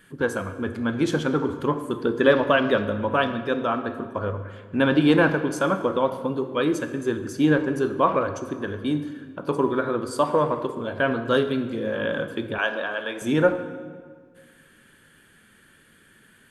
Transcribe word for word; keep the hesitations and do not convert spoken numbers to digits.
شوف يا سمك، ما ما تجيش عشان تاكل، تروح في تلاقي مطاعم جامده، المطاعم الجامده عندك في القاهره، انما تيجي هنا هتاكل سمك وهتقعد في فندق كويس، هتنزل البسين، هتنزل البحر، هتشوف الدلافين، هتخرج رحله بالصحراء، هتخرج هتعمل دايفنج آه، في الج- على على جزيره.